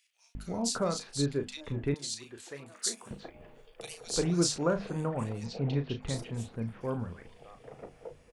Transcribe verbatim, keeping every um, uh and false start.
Walcott's visits continued with the same frequency, but he was less annoying in his attentions than formerly.